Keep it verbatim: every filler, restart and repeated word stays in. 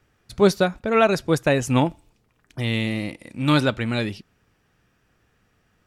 respuesta, pero la respuesta es no. Eh, no es la primera digestión